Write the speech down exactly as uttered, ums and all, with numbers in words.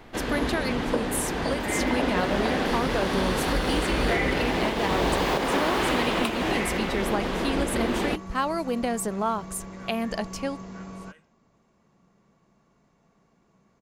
Sprinter includes split swing-out rear cargo doors for easy load in and out, as well as many convenience features like keyless entry, power windows and locks, and a tilt